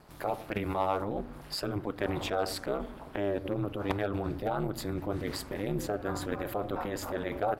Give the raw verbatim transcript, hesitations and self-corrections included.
ca primarul să-l împuternicească pe domnul Dorinel Munteanu, ținând cont de experiența dânsului, de faptul că este legat